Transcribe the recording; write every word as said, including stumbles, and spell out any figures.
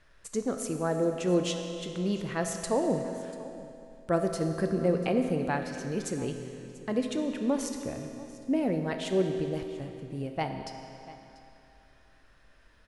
did not see why Lord George should leave the house at all. Brotherton couldn't know anything about it in Italy, and if George must go, Mary might surely be left there for the event.